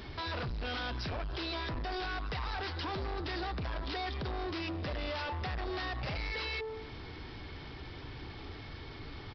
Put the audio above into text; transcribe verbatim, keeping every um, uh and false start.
रखना छोटियां गल्लां प्यार थानू दिलों करदे तू भी करया कर मैं